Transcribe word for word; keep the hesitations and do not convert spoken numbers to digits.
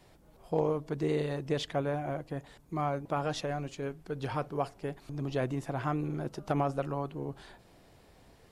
خو په دې دیرش کاله کې ما په هغه شیانو چې په جهاد وخت کې د مجاهدین سره هم تماس درلود او